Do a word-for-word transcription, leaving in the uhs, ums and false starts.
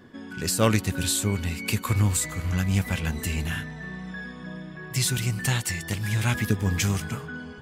le solite persone che conoscono la mia parlantina, disorientate dal mio rapido buongiorno,